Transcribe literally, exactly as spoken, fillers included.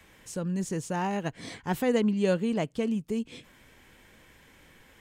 sommes nécessaires afin d'améliorer la qualité